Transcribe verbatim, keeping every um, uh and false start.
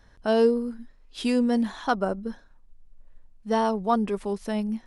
O human hubbub, thou wonderful thing!